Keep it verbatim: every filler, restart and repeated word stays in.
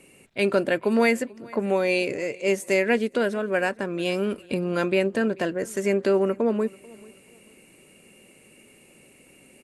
Encontrar como ese, como eh, este rayito de sol, ¿verdad? También en un ambiente donde tal vez se siente uno como muy